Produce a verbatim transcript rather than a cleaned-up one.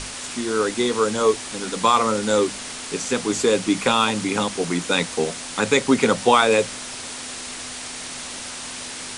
year, I gave her a note, and at the bottom of the note, it simply said, be kind, be humble, be thankful. I think we can apply that